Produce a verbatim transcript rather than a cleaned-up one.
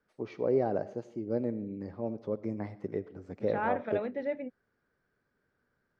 وشوية على أساس يبان إن هو متوجه ناحية القبلة، مش ذكاء بقى عارفه لو وكده. انت شايف ان